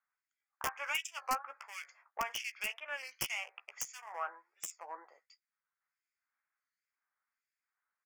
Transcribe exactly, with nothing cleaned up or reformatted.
After writing a bug report, one should regularly check if someone responded.